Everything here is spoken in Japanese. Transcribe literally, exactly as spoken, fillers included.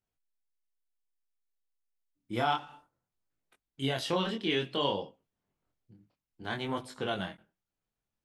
いや、いや、正直言うと、何も作らない。